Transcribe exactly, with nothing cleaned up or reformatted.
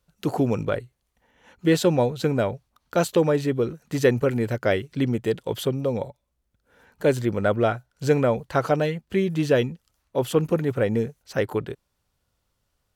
दुखु मोनबाय, बे समाव जोंनाव कास्टमाइजेबोल डिजाइनफोरनि थाखाय लिमिटेड अप्शन दङ। गाज्रि मोनाब्ला जोंनाव थाखानाय प्रि-डिजाइन्ड अप्शनफोरनिफ्रायनो सायख'दो।